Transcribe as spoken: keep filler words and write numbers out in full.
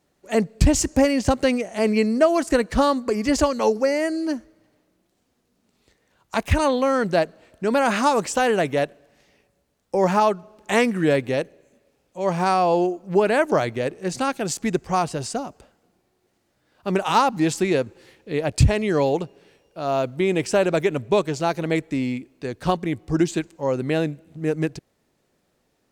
anticipating something and you know it's going to come, but you just don't know when. I kind of learned that no matter how excited I get, or how angry I get, or how whatever I get, it's not going to speed the process up. I mean, obviously, a, a ten-year-old uh, being excited about getting a book is not going to make the, the company produce it or the mailing